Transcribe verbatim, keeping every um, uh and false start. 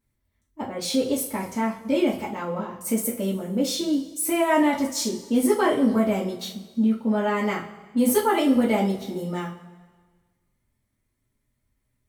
A ƙarshe iska ta daina kaɗawa sai suka yi murmushi sai rana ta ce, yanzu bari in gwada miki, ni kuma rana, yanzu bari in gwada miki nima.